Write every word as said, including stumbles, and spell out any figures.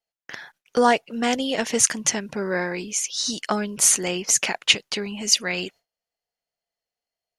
Like many of his contemporaries, he owned slaves captured during his reign.